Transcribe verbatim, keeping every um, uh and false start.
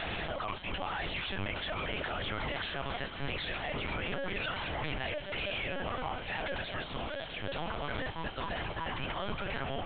Welcome by. You should make Jamaica your next travel destination, and you may win a three-night stay in one of our fabulous resorts. You don't want to miss this event at the unforgettable